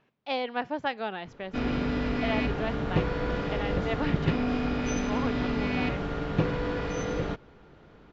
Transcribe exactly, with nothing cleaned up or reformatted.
and my first time go on the expressway and I had to drive ninety and I never drive before in my whole life